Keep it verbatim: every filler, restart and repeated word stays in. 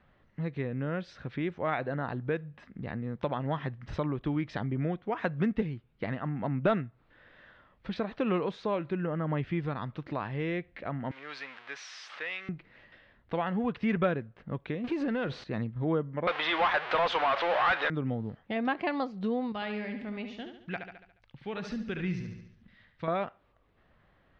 هيك نيرس خفيف، وقاعد انا على البد. يعني طبعا واحد صار له تو ويكس عم بيموت، واحد بنتهي يعني ام ام دن. فشرحت له القصه، قلت له انا ماي فيفر عم تطلع هيك، ام ام يوزينج ذس ثينج. طبعا هو كتير بارد. اوكي هيز ا نيرس، يعني هو مرات بيجي واحد راسه مقطوع عادي عنده الموضوع. يعني ما كان مصدوم باي يور انفورميشن؟ لا، فور ا سمبل ريزن. ف